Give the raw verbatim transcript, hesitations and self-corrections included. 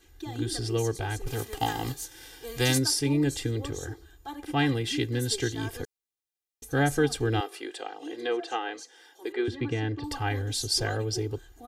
Goose's lower back with her palm, then singing a tune to her. Finally, she administered ether. Her efforts were not futile. In no time, the goose began to tire, so Sarah was able